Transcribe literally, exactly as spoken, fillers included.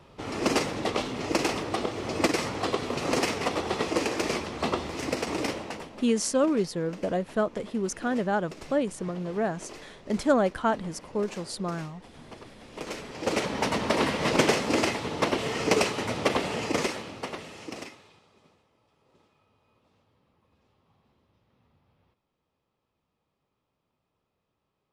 He is so reserved that I felt that he was kind of out of place among the rest, until I caught his cordial smile.